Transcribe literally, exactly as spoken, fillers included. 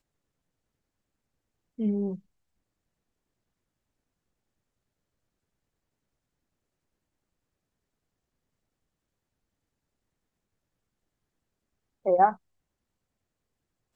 Ừ. Thế á?